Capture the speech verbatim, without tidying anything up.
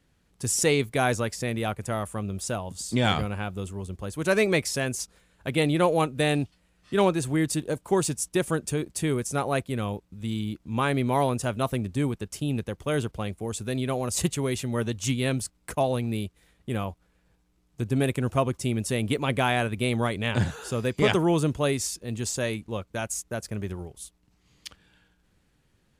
to save guys like Sandy Alcantara from themselves. Yeah. They're going to have those rules in place, which I think makes sense. Again, you don't want then you don't want this weird. Of course, it's different to, too. It's not like, you know, the Miami Marlins have nothing to do with the team that their players are playing for. So then you don't want a situation where the G M's calling the, you know, the Dominican Republic team and saying, get my guy out of the game right now. So they put yeah. the rules in place and just say, look, that's that's going to be the rules.